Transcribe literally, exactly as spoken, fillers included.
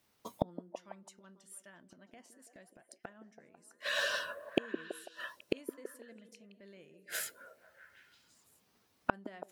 on trying to understand, and I guess this goes back to boundaries, is, is this a limiting belief? And therefore